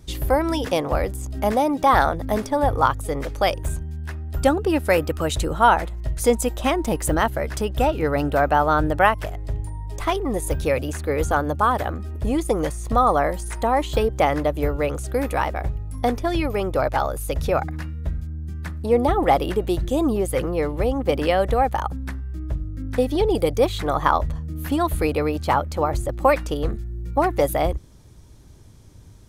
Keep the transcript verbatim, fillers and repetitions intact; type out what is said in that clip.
firmly inwards and then down until it locks into place. Don't be afraid to push too hard, since it can take some effort to get your Ring doorbell on the bracket. Tighten the security screws on the bottom using the smaller, star-shaped end of your Ring screwdriver until your Ring doorbell is secure. You're now ready to begin using your Ring Video Doorbell. If you need additional help, feel free to reach out to our support team or visit